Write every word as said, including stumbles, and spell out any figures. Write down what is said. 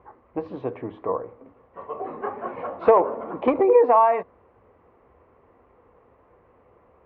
This is a true story. So, keeping his eyes